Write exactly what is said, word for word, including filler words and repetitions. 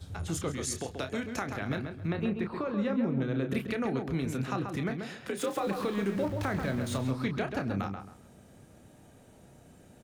så ska du spotta ut tandkrämen, men inte skölja munnen eller dricka något på minst en halvtimme. För i så fall sköljer du bort tandkrämen som skyddar tänderna.